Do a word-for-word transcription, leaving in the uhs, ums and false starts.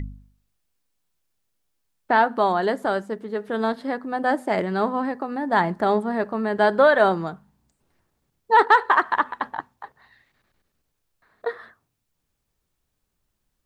Tá bom, olha só, você pediu pra eu não te recomendar série, eu não vou recomendar, então eu vou recomendar Dorama.